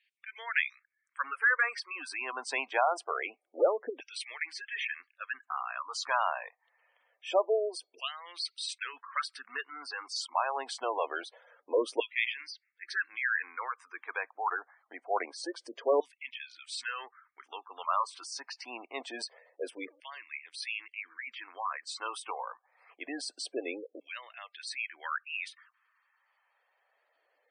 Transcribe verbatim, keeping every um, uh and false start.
Good morning. From the Fairbanks Museum in Saint Johnsbury, welcome to this morning's edition of An Eye on the Sky. Shovels, plows, snow-crusted mittens, and smiling snow lovers, most locations, except near and north of the Quebec border, reporting six to twelve inches of snow, with local amounts to sixteen inches, as we finally have seen a region-wide snowstorm. It is spinning well out to sea to our east,